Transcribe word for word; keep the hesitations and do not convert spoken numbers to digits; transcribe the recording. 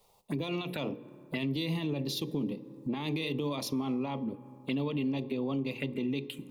E ngal natal en jehi hen ladde sukkunde nangue e dow asman labɗo ina waɗi nagge wonge hedde lekki